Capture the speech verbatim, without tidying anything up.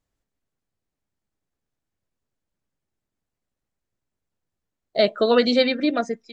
Ecco, come dicevi prima, se ti